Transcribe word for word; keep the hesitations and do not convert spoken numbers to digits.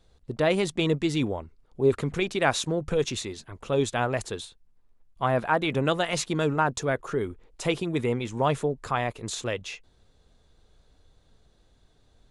The day has been a busy one. We have completed our small purchases and closed our letters. I have added another Eskimo lad to our crew, taking with him his rifle, kayak and sledge.